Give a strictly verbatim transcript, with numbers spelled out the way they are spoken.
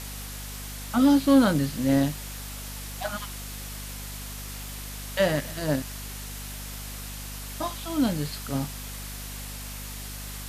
ああ、そうなんですね。あのええええ。あ、そうなんですか。